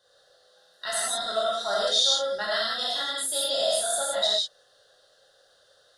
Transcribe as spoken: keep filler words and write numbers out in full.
از کنترل خارج شد و نهایتاً سیل احساساتش